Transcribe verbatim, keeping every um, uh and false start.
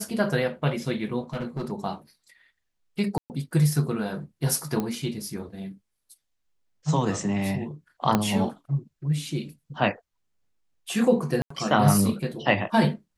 好きだったらやっぱりそういうローカルフードが結構びっくりするぐらい安くて美味しいですよね。なんそうですか、そね。う、あ中、うの、ん美味しい。はい。中国ってなんかキさん、あの、安いけど、はいはい。はい。